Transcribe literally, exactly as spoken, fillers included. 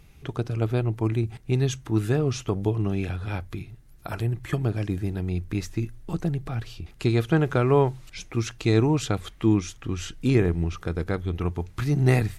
Το καταλαβαίνω πολύ. Είναι σπουδαίο στον πόνο η αγάπη, αλλά είναι πιο μεγάλη δύναμη η πίστη όταν υπάρχει. Και γι' αυτό είναι καλό στους καιρούς αυτούς τους ήρεμους κατά κάποιον τρόπο, πριν έρθει